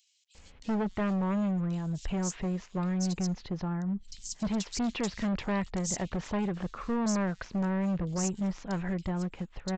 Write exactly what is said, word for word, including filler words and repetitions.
He looked down longingly on the pale face lying against his arm, and his features contracted at the sight of the cruel marks marring the whiteness of her delicate thread.